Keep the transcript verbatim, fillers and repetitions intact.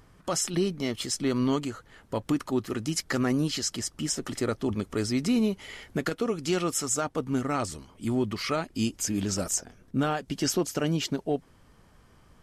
Последняя в числе многих попытка утвердить канонический список литературных произведений, на которых держится западный разум, его душа и цивилизация. На пятисотстраничный опыт